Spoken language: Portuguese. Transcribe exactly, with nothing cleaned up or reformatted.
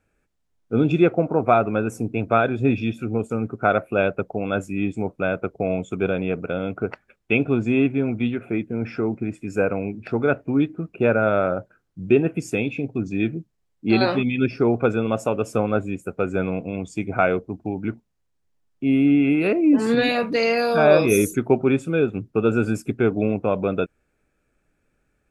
Eu não diria comprovado, mas assim, tem vários registros mostrando que o cara fleta com nazismo, fleta com soberania branca. Tem inclusive um vídeo feito em um show que eles fizeram, um show gratuito, que era beneficente, inclusive, e ele Ah, termina o show fazendo uma saudação nazista, fazendo um, um Sieg Heil pro público. E é isso. meu É, e aí Deus. ficou por isso mesmo. Todas as vezes que perguntam a banda